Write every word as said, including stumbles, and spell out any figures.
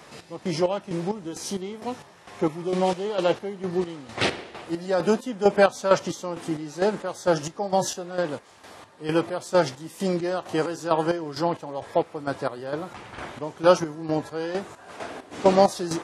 Donc il jouera qu'une boule de six livres que vous demandez à l'accueil du bowling. Il y a deux types de perçage qui sont utilisés, le perçage dit conventionnel et le perçage dit finger qui est réservé aux gens qui ont leur propre matériel. Donc là je vais vous montrer comment ces,